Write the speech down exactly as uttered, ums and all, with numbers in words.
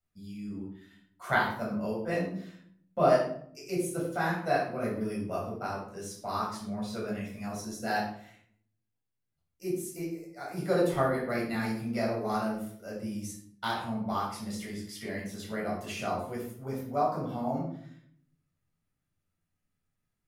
you crack them open, but i it's the fact that what I really love about this box more so than anything else is that it's i uh, you go to Target right now, you can get a lot of, uh, these at-home box mysteries experiences right off the shelf. With with Welcome Home